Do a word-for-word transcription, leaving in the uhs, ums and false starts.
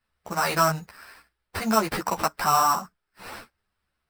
구나 이런 생각이 들 것 같아.